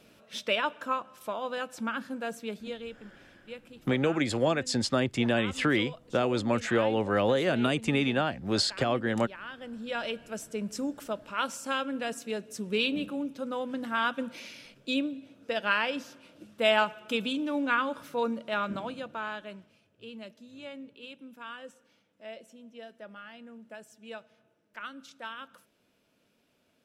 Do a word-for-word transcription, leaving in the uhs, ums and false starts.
stärker vorwärts machen, dass wir hier eben I mean, nobody's won it since nineteen ninety-three. That was Montreal over L A. Yeah, nineteen eighty-nine was Calgary and Montreal. Hier etwas den Zug verpasst haben, dass wir zu wenig unternommen haben im Bereich der Gewinnung auch von erneuerbaren Energien. Ebenfalls äh, sind wir der Meinung, dass wir ganz stark